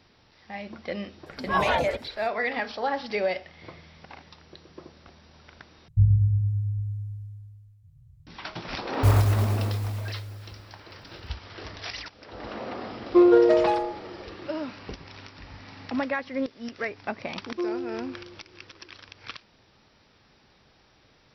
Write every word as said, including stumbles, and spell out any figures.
I didn't didn't make it, so we're gonna have Celeste do it. Ugh. Oh my gosh, you're gonna eat right. Okay. Uh-huh.